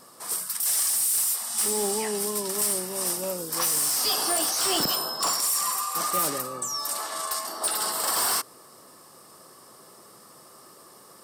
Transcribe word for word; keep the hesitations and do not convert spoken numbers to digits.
Whoa, whoa, whoa, whoa, whoa, whoa. Sweet, sweet, sweet. 太漂亮了。